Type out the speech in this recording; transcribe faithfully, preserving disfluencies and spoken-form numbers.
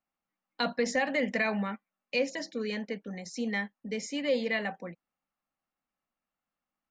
A pesar del trauma, esta estudiante tunecina decide ir a la policía.